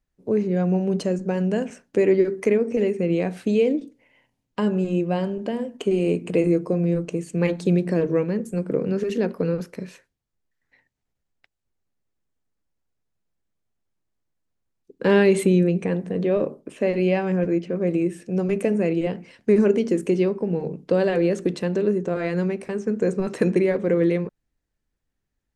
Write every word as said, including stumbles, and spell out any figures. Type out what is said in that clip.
Uy, yo amo muchas bandas, pero yo creo que le sería fiel a mi banda que creció conmigo, que es My Chemical Romance. No creo, no sé si la conozcas. Ay, sí, me encanta. Yo sería, mejor dicho, feliz. No me cansaría. Mejor dicho, es que llevo como toda la vida escuchándolos y todavía no me canso, entonces no tendría problema.